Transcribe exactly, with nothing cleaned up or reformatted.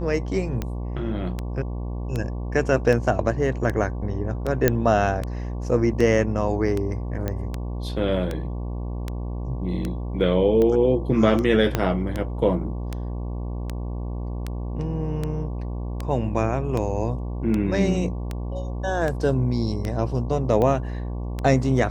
ไวกิ้งก็จะเป็นสามประเทศหลักๆนี้เนาะก็เดนมาร์กสวีเดนนอร์เวย์อะไรอย่างเงี้ยใช่นี่เดี๋ยวคุณบาสมีอะไรถามไหมครับก่อนอืมของบาสเหรออืไม่มไม่น่าจะมีครับคุณต้นแต่ว่าเอาจริงๆอยาก